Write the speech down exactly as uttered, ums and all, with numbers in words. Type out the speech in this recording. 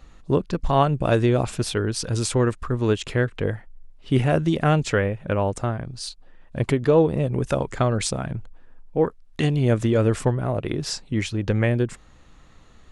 Looked upon by the officers as a sort of privileged character, he had the entree at all times, and could go in without countersign, or any of the other formalities usually demanded.